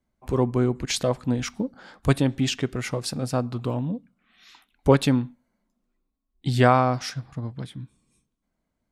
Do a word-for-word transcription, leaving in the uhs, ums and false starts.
поробив, почитав книжку, потім пішки прийшовся назад додому, потім я... Що я поробив потім?